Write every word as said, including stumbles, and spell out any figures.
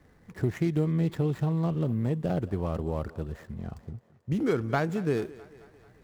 Köşeyi dönmeye çalışanlarla ne derdi var bu arkadaşın ya? Bilmiyorum, bence de